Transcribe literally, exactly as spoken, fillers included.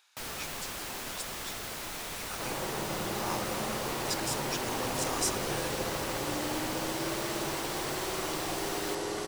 Dneska sa už ale v zásade